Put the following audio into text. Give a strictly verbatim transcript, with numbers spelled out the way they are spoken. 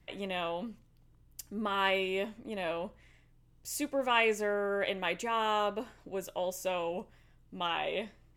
you know, my, you know, supervisor in my job was also my